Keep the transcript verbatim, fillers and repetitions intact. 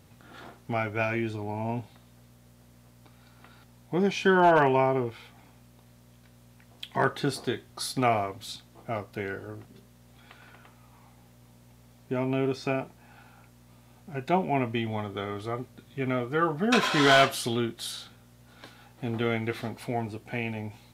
my values along. Well, there sure are a lot of artistic snobs out there. Y'all notice that? I don't want to be one of those. I'm, you know, there are very few absolutes in doing different forms of painting.